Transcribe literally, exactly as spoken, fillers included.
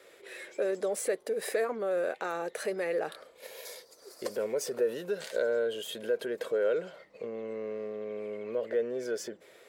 euh, dans cette ferme à Trémel. Et ben moi c'est David, euh, je suis de l'atelier Treuel. On organise ces